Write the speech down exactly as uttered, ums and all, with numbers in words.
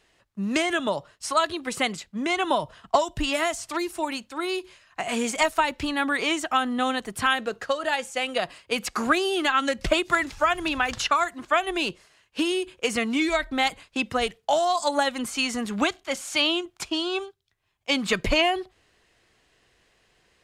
minimal. Slugging percentage, minimal. O P S, three forty-three. His F I P number is unknown at the time, but Kodai Senga, it's green on the paper in front of me, my chart in front of me. He is a New York Met. He played all eleven seasons with the same team in Japan.